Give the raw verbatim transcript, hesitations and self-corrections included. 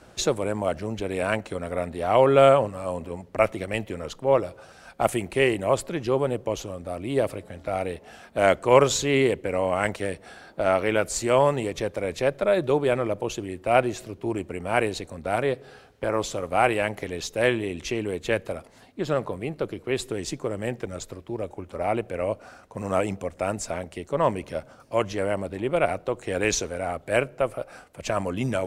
Adesso vorremmo aggiungere anche una grande aula, una, un, praticamente una scuola, affinché i nostri giovani possano andare lì a frequentare eh, corsi e però anche eh, relazioni eccetera eccetera, e dove hanno la possibilità di strutture primarie e secondarie per osservare anche le stelle, il cielo eccetera. Io sono convinto che questo è sicuramente una struttura culturale, però con una importanza anche economica. Oggi abbiamo deliberato che adesso verrà aperta, facciamo l'inaugurazione